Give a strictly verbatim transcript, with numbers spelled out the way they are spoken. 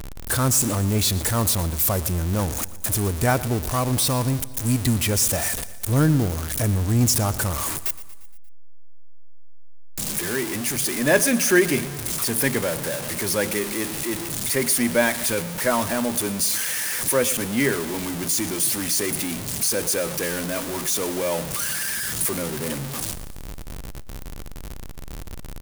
Constant our nation counts on to fight the unknown, and through adaptable problem solving, we do just that. Learn more at marines dot com. Very interesting, and that's intriguing to think about that, because like it, it, it takes me back to Cal Hamilton's freshman year when we would see those three safety sets out there, and that worked so well for Notre Dame.